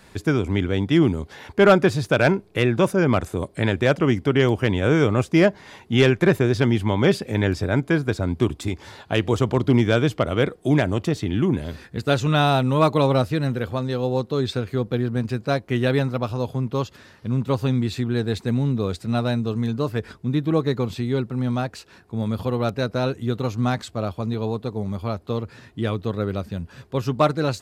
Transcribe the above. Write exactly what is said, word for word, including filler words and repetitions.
este dos mil veintiuno. Pero antes estarán el doce de marzo en el Teatro Victoria Eugenia de Donostia y el trece de ese mismo mes en el Serantes de Santurchi. Hay pues oportunidades para ver Una noche sin luna. Esta es una nueva colaboración entre Juan Diego Boto y Sergio Peris Mencheta, que ya habían trabajado juntos en Un trozo invisible de este mundo, estrenada en dos mil doce, un título que consiguió el premio Max como mejor obra teatral y otros Max para Juan Diego Boto como mejor actor y autor revelación. Por su parte, las